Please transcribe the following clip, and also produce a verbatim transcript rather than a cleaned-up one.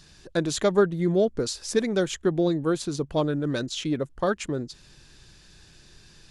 and discovered Eumolpus sitting there scribbling verses upon an immense sheet of parchment.